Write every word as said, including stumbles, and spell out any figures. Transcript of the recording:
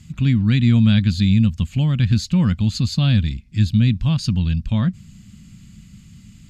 weekly radio magazine of the Florida Historical Society is made possible in part